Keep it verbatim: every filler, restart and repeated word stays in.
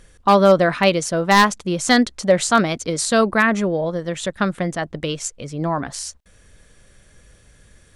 Although their height is so vast, the ascent to their summits is so gradual that their circumference at the base is enormous.